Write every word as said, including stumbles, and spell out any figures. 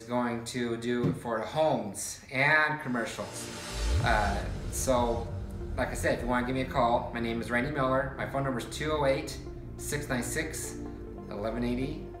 going to do for homes and commercials. Uh, so, like I said, if you want to give me a call, my name is Randy Miller. My phone number is two oh eight, six nine six, eleven eighty.